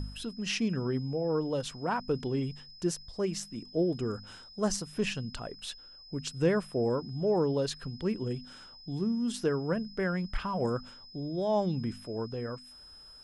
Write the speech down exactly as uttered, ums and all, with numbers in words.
of machinery more or less rapidly displace the older, less efficient types, which therefore, more or less completely, lose their rent-bearing power long before they are